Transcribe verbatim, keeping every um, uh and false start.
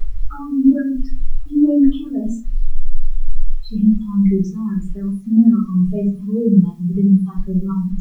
Oh, look, the known killers. She had time to observe there was snow on the face of the room within the circle of light.